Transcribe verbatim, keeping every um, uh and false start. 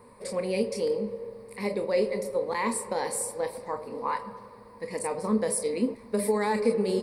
twenty eighteen, I had to wait until the last bus left the parking lot because I was on bus duty before I could meet